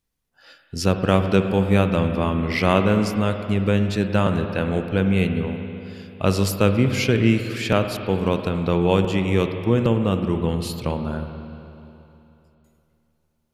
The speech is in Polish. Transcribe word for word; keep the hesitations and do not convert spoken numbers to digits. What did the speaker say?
Zaprawdę powiadam wam, żaden znak nie będzie dany temu plemieniu. A zostawiwszy ich, wsiadł z powrotem do łodzi i odpłynął na drugą stronę.